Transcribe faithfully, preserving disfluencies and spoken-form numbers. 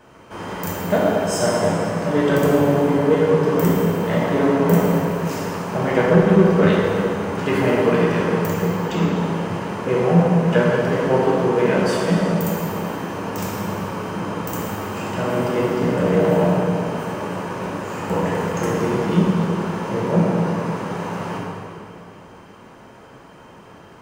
second, তাহলে এটা তো বের করতে পারি একই রকম আমি এটাকে বিয়োগ করে ডিফাইন করে দিতে হবে ঠিক, এবং এটা থেকে কত দূরে আছে আমি দিয়ে দিতে পারি এবং